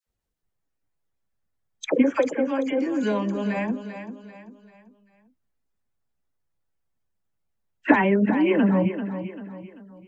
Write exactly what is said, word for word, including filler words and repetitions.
Ele foi se modernizando, né? Tá, eu vi.